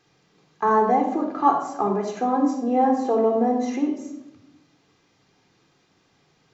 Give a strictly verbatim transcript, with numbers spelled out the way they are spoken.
Are There Food Courts Or restaurants near Solomon Streets